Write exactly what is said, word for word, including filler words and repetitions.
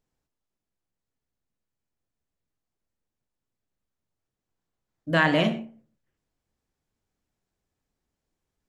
Dale.